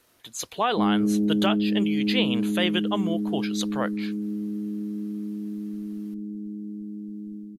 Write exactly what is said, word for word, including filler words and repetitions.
supply lines, the Dutch and Eugene favoured a more cautious approach.